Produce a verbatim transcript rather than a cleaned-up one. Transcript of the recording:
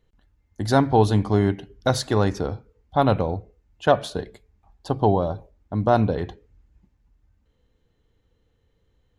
Examples include escalator, Panadol, chapstick, Tupperware, and Band-Aid.